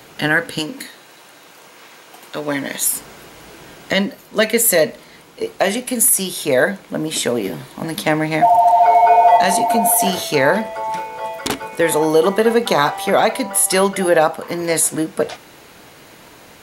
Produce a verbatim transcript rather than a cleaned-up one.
and our pink awareness. And like I said, as you can see here, let me show you on the camera here. As you can see here, there's a little bit of a gap here. I could still do it up in this loop, but